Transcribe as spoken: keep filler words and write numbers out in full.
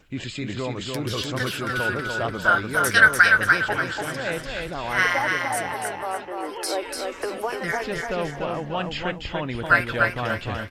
You should see the girl in the studio. Somebody should have told her to stop about a year ago. No, I... It's just a one-trick pony with that joke, aren't you?